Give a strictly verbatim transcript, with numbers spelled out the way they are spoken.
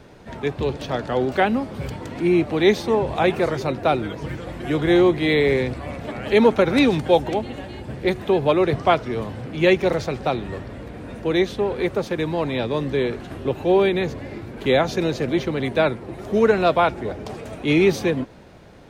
De estos chacabucanos, y por eso hay que resaltarlo. Yo creo que hemos perdido un poco estos valores patrios y hay que resaltarlo. Por eso esta ceremonia donde los jóvenes que hacen el servicio militar juran la patria y dicen